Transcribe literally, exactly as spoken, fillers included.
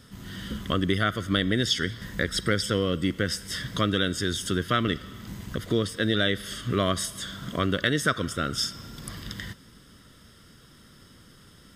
On the behalf of my ministry, express our deepest condolences to the family. Of course, any life lost under any circumstance